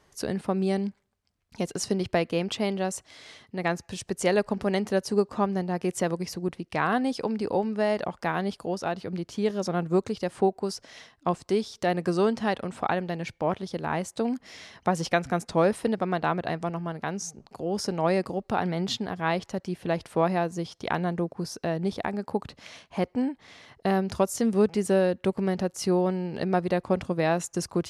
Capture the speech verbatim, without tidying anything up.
zu informieren. Jetzt ist, finde ich, bei Game Changers eine ganz spezielle Komponente dazugekommen, denn da geht es ja wirklich so gut wie gar nicht um die Umwelt, auch gar nicht großartig um die Tiere, sondern wirklich der Fokus auf dich, deine Gesundheit und vor allem deine sportliche Leistung, was ich ganz, ganz toll finde, weil man damit einfach nochmal eine ganz große neue Gruppe an Menschen erreicht hat, die vielleicht vorher sich die anderen Dokus äh, nicht angeguckt hätten. Ähm, trotzdem wird diese Dokumentation immer wieder kontrovers diskutiert.